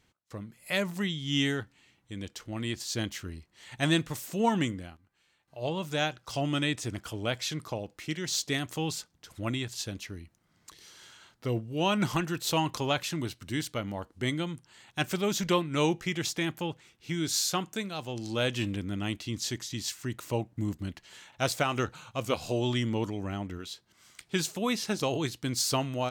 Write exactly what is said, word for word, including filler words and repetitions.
from every year in the twentieth century, and then performing them. All of that culminates in a collection called Peter Stampfl's twentieth century. The one hundred song collection was produced by Mark Bingham, and for those who don't know Peter Stampfl, he was something of a legend in the nineteen sixties freak folk movement as founder of the Holy Modal Rounders. His voice has always been somewhat